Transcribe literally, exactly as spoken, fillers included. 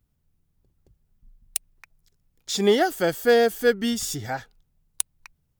Kyiniiɛ fɛfɛɛfɛ bi si ha.